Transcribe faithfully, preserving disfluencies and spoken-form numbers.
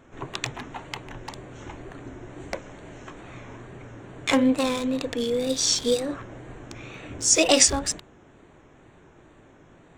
And then it'll be right here. So Xbox